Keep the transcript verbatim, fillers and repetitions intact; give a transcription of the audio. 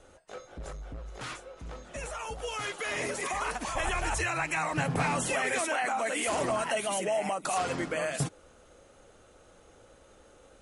And y'all can tell I got on that power swag, that swag, but hold on, I think I'm gonna walk my car, let me back.